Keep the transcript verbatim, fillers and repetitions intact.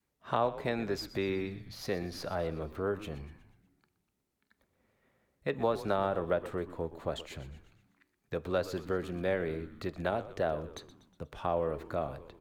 How can this be, since I am a virgin? It was not a rhetorical question. The Blessed Virgin Mary did not doubt the power of God.